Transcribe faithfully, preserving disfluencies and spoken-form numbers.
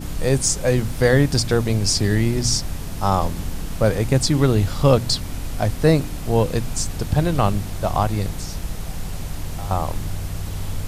It's a very disturbing series, um, but it gets you really hooked. I think, well, it's dependent on the audience. Um,